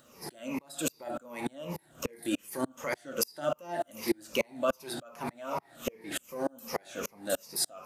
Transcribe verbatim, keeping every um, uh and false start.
gangbusters about going in, there'd be firm pressure to stop that, and if he was gangbusters about coming out, there'd be firm pressure from this to stop